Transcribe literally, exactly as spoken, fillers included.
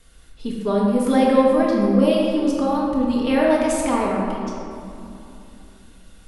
He flung his leg over it, and away he was gone through the air like a skyrocket.